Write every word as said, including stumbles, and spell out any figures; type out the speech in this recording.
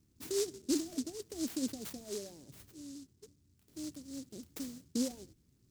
You had a birthday since I saw you last. Yeah.